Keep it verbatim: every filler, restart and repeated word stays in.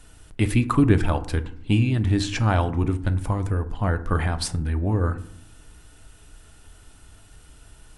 If he could have helped it, he and his child would have been farther apart perhaps than they were.